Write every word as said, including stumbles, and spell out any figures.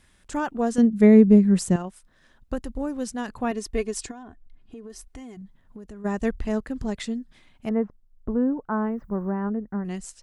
Trot wasn't very big herself, but the boy was not quite as big as Trot. He was thin, with a rather pale complexion, and his blue eyes were round and earnest.